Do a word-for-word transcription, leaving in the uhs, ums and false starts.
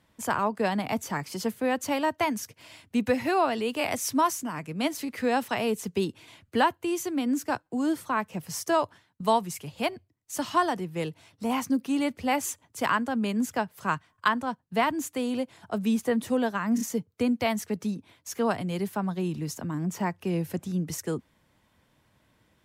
så afgørende, at taxichauffører taler dansk. Vi behøver vel ikke at småsnakke, mens vi kører fra A til B. Blot disse mennesker udefra kan forstå, hvor vi skal hen, så holder det vel. Lad os nu give lidt plads til andre mennesker fra andre verdensdele og vise dem tolerance. Det er en dansk værdi, skriver Annette fra Marie Lyst, og mange tak for din besked.